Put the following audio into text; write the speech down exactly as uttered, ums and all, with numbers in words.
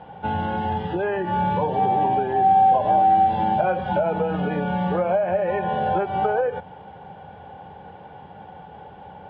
Sing holy song and heavenly strain that makes